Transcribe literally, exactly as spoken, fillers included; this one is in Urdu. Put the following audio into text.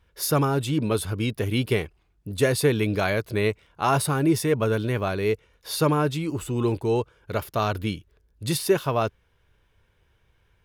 سماجی مذہبی تحریکیں جیسے لنگایت نے آسانی سے بدلنے والے سماجی اصولوں کو رفتار دی جس سے خواتین